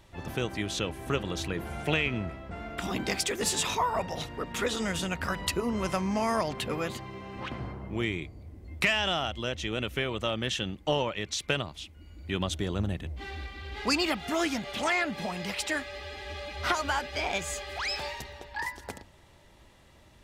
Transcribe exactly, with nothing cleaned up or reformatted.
with the filth you so frivolously fling. Poindexter, this is horrible. We're prisoners in a cartoon with a moral to it. We cannot let you interfere with our mission or its spin-offs. You must be eliminated. We need a brilliant plan, Poindexter. How about this?